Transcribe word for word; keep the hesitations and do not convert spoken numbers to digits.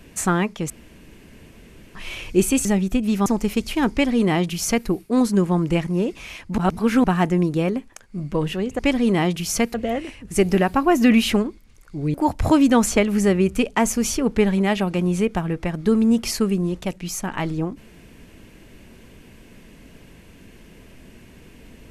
cinq. Et ces invités de Vivant ont effectué un pèlerinage du sept au onze novembre dernier. Bonjour Barbara de Miguel. Bonjour. Pèlerinage du sept. Vous êtes de la paroisse de Luchon. Oui. Cours providentiel, vous avez été associé au pèlerinage organisé par le père Dominique Sauvigné, capucin à Lyon.